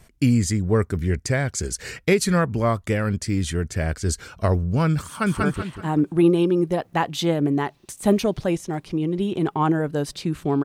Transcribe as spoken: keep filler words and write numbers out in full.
easy work of your taxes. H and R Block guarantees your taxes are one hundred percent. Um, renaming that, that gym and that central place in our community in honor of those two former